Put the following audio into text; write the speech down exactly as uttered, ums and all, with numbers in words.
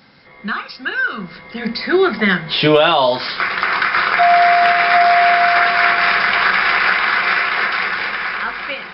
Nice move. There are two of them. Two L's.